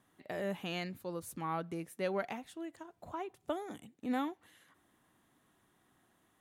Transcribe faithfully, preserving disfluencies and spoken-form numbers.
a handful of small dicks that were actually quite fun, you know?